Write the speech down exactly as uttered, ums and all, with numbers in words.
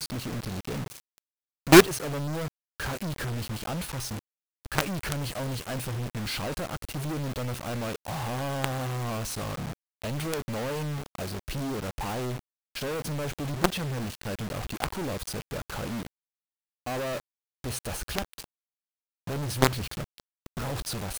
künstliche Intelligenz. Blöd ist aber nur, K I kann ich nicht anfassen. K I kann ich auch nicht einfach mit einem Schalter aktivieren und dann auf einmal ah sagen. Android neun, also Pi oder Pi, steuert zum Beispiel die Bildschirmhelligkeit und auch die Akkulaufzeit der K I. Aber bis das klappt, wenn es wirklich klappt, braucht sowas